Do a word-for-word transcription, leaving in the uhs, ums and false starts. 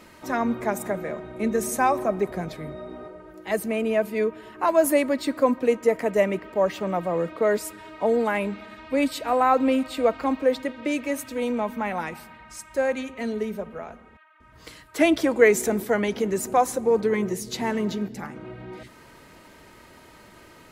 Town Cascavel, in the south of the country. As many of you, I was able to complete the academic portion of our course online, which allowed me to accomplish the biggest dream of my life, study and live abroad. Thank you, Greystone, for making this possible during this challenging time.